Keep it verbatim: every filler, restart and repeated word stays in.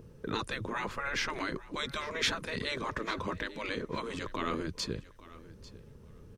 রাতে ঘোরাফেরার সময় ওই তরুণীর সাথে এই ঘটনা ঘটে বলে অভিযোগ করা হয়েছে।